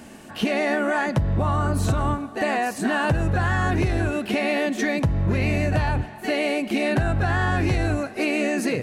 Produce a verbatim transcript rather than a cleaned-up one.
Can't write one song that's not about you. Can't drink without thinking about you. Is it